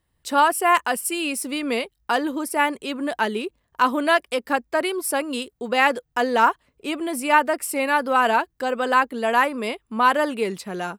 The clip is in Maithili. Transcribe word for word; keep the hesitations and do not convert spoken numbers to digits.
छओ सए अस्सी ईस्वी मे अल हुसैन इब्न अली आ हुनक एकहत्तरिम सङ्गी उबैद अल्लाह इब्न जियादक सेना द्वारा करबलाक लड़ाइमे मारल गेल छलाह।